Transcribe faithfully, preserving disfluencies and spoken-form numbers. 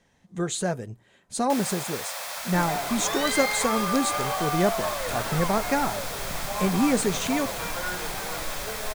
Verse seven, Solomon says this, "Now he stores up sound wisdom for the upright," talking about God, "and he is a shield